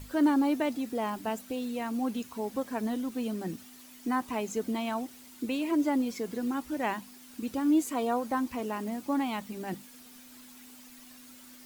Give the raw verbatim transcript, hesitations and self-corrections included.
खोनानाय बादिब्ला वाजपेयीया मदिखौ बोखारनो लुबैयोमोन, नाथाय जोबनायाव बे हान्जानि सोद्रोमाफोरा बिथांनि सायाव दांथाइ लानो गनायाखैमोन।